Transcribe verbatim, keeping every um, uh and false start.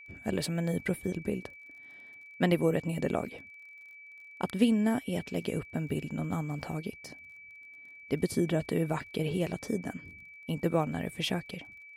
eller som en ny profilbild. Men det vore ett nederlag. Att vinna är att lägga upp en bild någon annan tagit. Det betyder att du är vacker hela tiden, inte bara när du försöker.